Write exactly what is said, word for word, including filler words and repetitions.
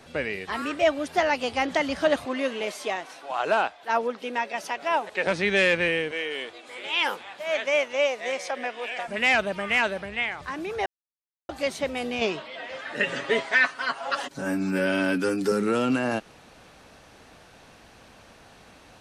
Pedir. A mí me gusta la que canta el hijo de Julio Iglesias. ¿Cuál? La última que ha sacado. Que es así de... de, de... de meneo. De, de, de, de eso me gusta. De meneo, de meneo, de meneo. A mí me gusta que se menee. Anda, tontorrona.